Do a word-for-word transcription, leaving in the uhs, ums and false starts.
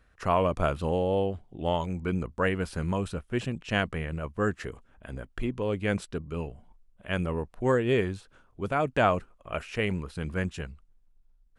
Trollope has all along been the bravest and most efficient champion of virtue and the people against the bill, and the report is, without doubt, a shameless invention.